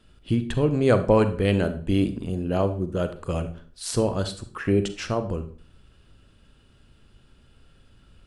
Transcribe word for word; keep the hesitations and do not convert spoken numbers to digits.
He told me about Bernard being in love with that girl so as to create trouble.